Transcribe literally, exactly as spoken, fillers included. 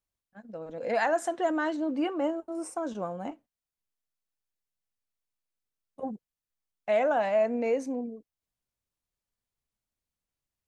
Adoro. Eu- Ela sempre é mais no dia mesmo do São João, né? Ela é mesmo.